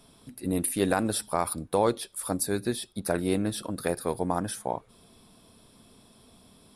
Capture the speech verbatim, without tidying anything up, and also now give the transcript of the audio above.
Liegt in den vier Landessprachen Deutsch, Französisch, Italienisch und Rätoromanisch vor.